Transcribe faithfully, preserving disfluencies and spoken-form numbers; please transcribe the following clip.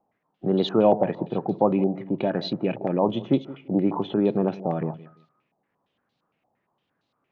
Nelle sue opere si preoccupò di identificare siti archeologici e di ricostruirne la storia.